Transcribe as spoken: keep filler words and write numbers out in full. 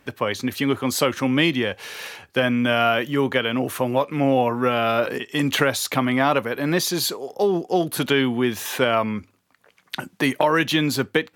the place. And if you look on social media, then uh, you'll get an awful lot more uh, interest coming out of it. And this is all, all to do with um, the origins of Bitcoin.